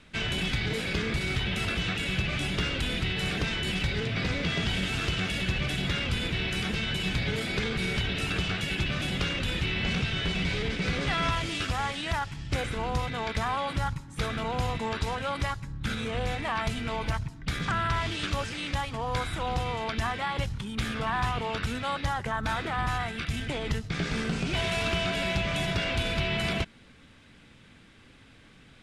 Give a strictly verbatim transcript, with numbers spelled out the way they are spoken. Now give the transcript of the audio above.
その顔がその心が見えないのがありもしない妄想流れ君は僕の仲間だ生きてる、yeah